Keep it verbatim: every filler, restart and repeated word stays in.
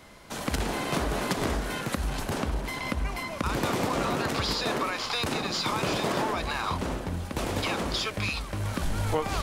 I'm not one hundred percent, but I think it is hydrogen chloride now. Yeah, it should be. Well,